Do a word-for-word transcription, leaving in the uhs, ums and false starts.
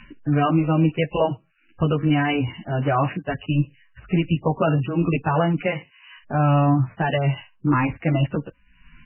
veľmi, veľmi teplo. Podobne aj ďalší taký skrytý poklad v džungli Palenke, staré majské mesto,